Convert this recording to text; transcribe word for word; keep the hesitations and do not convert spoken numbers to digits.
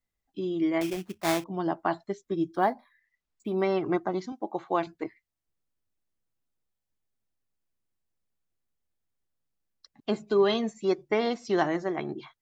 y le hayan quitado como la parte espiritual, sí me, me parece un poco fuerte. Estuve en siete ciudades de la India.